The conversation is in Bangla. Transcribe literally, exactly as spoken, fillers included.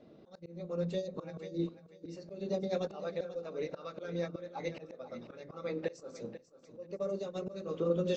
আমার দিনে মনে হচ্ছে মানে বিশেষ করে যদি আমি আমার দাবা খেলার কথা বলি, দাবা খেলা আমি এখন আগে খেলতে পারতাম, মানে এখন আমার ইন্টারেস্ট আছে। বলতে পারো যে আমার মধ্যে নতুন নতুন যে